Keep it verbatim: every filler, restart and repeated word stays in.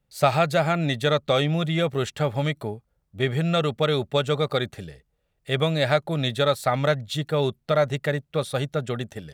ଶାହାଜାହାନ୍ ନିଜର ତୈମୁରୀୟ ପୃଷ୍ଠଭୂମିକୁ ବିଭିନ୍ନ ରୂପରେ ଉପଯୋଗ କରିଥିଲେ ଏବଂ ଏହାକୁ ନିଜର ସାମ୍ରାଜ୍ୟିକ ଉତ୍ତରାଧିକାରୀତ୍ୱ ସହିତ ଯୋଡ଼ିଥିଲେ ।